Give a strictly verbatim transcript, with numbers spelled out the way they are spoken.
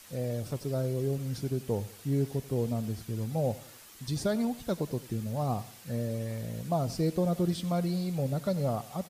えー、殺害を容認するということなんですけども、実際に起きたことっていうのは、えーまあ、正当な取り締まりも中にはあっ